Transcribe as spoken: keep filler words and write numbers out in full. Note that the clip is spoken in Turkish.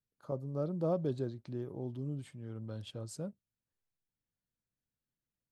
kadınların daha becerikli olduğunu düşünüyorum ben şahsen.